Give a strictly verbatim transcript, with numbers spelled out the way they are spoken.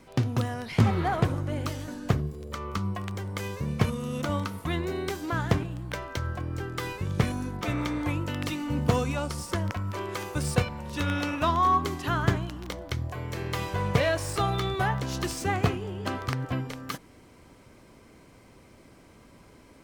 Well, hello there, good old friend of mine. You've been reaching for yourself for such a long time. There's so much to say.